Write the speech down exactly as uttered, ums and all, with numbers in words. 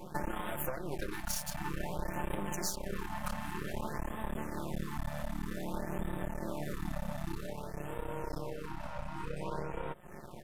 and now have fun with the next images.